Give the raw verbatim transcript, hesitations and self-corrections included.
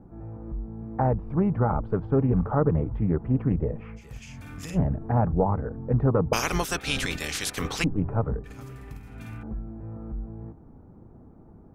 Add three drops of sodium carbonate to your Petri dish. Then add water until the bottom of the Petri dish is completely covered.